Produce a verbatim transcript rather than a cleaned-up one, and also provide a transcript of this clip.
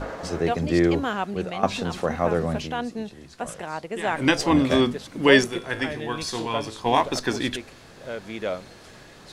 So they can do with options for how they're going to use each of these cards. Yeah, and that's one of the ways that I think it works so well as a co-op is because each